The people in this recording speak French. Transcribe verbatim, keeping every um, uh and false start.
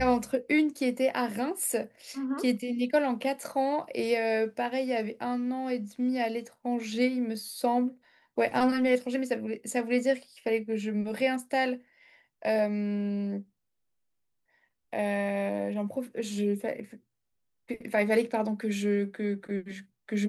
Entre une qui était à Reims, Mmh qui mh. était une école en quatre ans et heu, pareil, il y avait un an et demi à l'étranger, il me semble. Ouais, un an et demi à l'étranger, mais ça voulait, ça voulait dire qu'il fallait que je me réinstalle. euh, euh, j'en prof... je... fa- fa- Enfin, il fallait que, pardon, que je, que, que je, que je